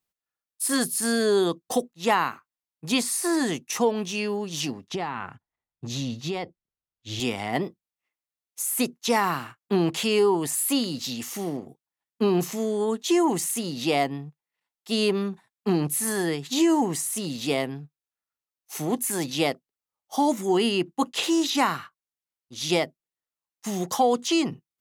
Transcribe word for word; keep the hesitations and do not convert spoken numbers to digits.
自知曲也，日思長幼有者，而曰言。食者吾求死而夫，吾父有死焉。今吾子有死焉。夫子曰：何為不棄也？曰：夫可進。